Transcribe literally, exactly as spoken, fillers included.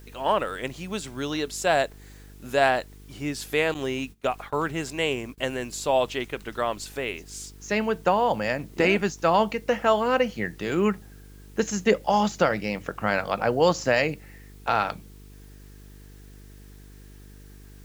honor, and he was really upset that his family got heard his name and then saw Jacob deGrom's face. Same with Dahl, man. Yeah. Davis Dahl, get the hell out of here, dude. This is the All-Star game, for crying out loud. I will say, um,